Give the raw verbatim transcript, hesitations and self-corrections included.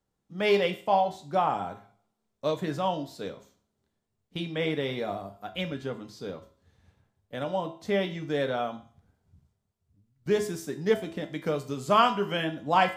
made a false god of his own self. He made a uh, an image of himself. And I want to tell you that um, this is significant because the Zondervan life